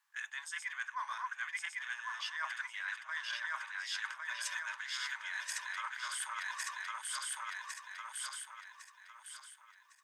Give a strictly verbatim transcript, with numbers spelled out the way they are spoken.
Denize girmedim ama denize girmedim ama şey yaptım yani. Bayağı şey yaptım yani. Şey yaptım yani. Şey yaptım yani. Fotoğraftan sonra fotoğraftan sonra fotoğraftan sonra